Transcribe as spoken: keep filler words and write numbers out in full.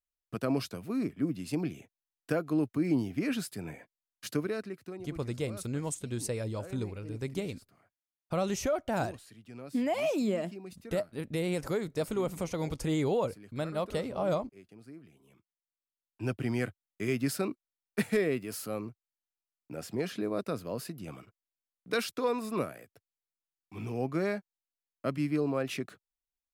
Потому что вы, люди Земли, так глупы и невежественны, что вряd ли кто-нибудь... på The Game, så nu måste du säga jag förlorade The Game. Har du aldrig kört det här? Nej! Det, det är helt sjukt. Jag förlorade för första gången på tre år. Men okej, okay, ja, ja. Например, Эдисон... Эдисон! Насмешливо отозвался демон. Да что он знает? Многое, объявил мальчик.